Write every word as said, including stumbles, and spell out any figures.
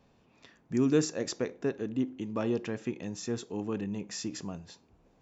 builders expect a dip in buyer traffic and sales over the next six months